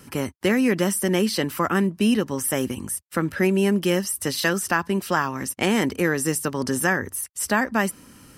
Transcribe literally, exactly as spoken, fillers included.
They're your destination for unbeatable savings. From premium gifts to show-stopping flowers and irresistible desserts. Start by